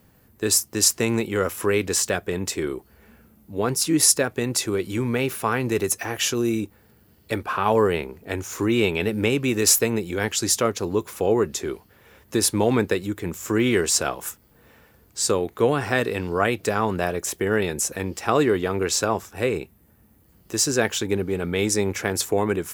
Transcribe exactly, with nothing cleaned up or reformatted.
This, this thing that you're afraid to step into, once you step into it, you may find that it's actually empowering and freeing. And it may be this thing that you actually start to look forward to, this moment that you can free yourself. So go ahead and write down that experience and tell your younger self, hey, this is actually going to be an amazing, transformative